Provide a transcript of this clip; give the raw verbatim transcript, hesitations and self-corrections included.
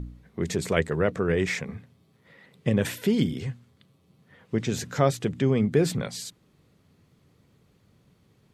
which is like a reparation, and a fee, which is the cost of doing business.